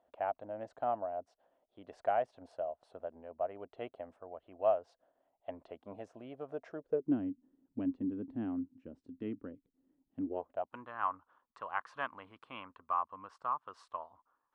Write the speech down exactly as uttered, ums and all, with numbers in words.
the captain and his comrades, he disguised himself so that nobody would take him for what he was, and taking his leave of the troop that night, went into the town just at daybreak, and walked up and down till accidentally he came to Baba Mustapha's stall,